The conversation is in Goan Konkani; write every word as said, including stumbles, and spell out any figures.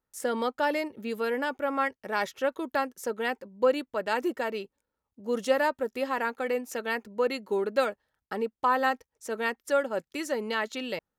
समकालीन विवरणाप्रमाण राष्ट्रकूटांत सगळ्यांत बरी पदाधिकारी, गुर्जरा प्रतिहारांकडेन सगळ्यांत बरी घोडदळ आनी पालांत सगळ्यांत चड हत्ती सैन्य आशिल्लें.